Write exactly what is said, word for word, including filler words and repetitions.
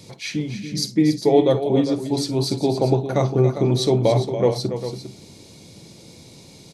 parte espiritual da coisa fosse você colocar uma carranca no seu barco para você